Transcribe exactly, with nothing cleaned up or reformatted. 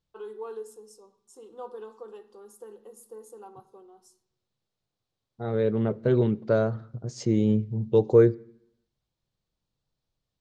Pero igual es eso. Sí, no, pero es correcto. Este, este es el Amazonas. A ver, una pregunta así un poco